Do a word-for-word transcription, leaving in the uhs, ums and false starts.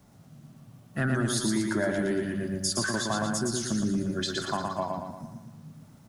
M. Rusui graduated in social sciences from the University of Hong Kong.